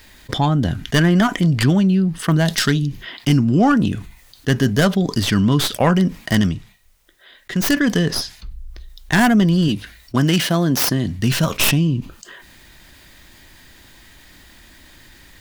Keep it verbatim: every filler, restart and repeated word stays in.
upon them, did I not enjoin you from that tree and warn you that the devil is your most ardent enemy? Consider this. Adam and Eve, when they fell in sin, they felt shame.